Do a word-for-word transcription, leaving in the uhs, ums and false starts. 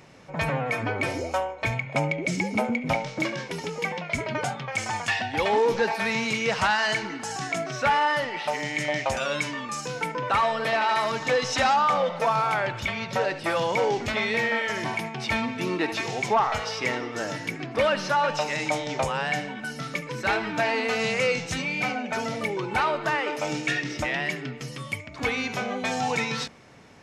有个醉汉三十整，到了这小馆提着酒瓶，紧盯着酒馆先问多少钱一碗，三杯金猪脑袋一千，退步的